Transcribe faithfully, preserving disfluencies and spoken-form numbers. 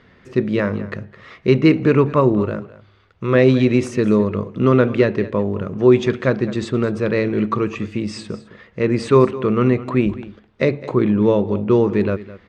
bianca ed ebbero paura. Ma egli disse loro: non abbiate paura, voi cercate Gesù Nazareno, il crocifisso, è risorto, non è qui, ecco il luogo dove l'avete